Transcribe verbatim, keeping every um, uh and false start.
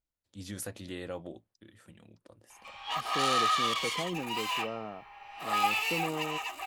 移住先で選ぼうというふうに思ったんですか？そうですね。やっぱりタイの魅力は、あの、人の